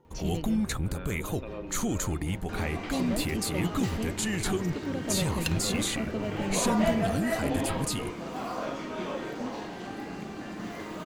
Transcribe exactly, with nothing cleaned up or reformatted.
国工程的背后，处处离不开钢铁结构的支撑。恰逢其时，山东蓝海的足迹